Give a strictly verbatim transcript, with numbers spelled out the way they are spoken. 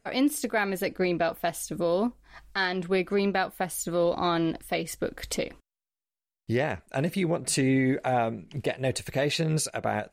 Our Instagram is at Greenbelt Festival, and we're Greenbelt Festival on Facebook too. Yeah, and if you want to um, get notifications about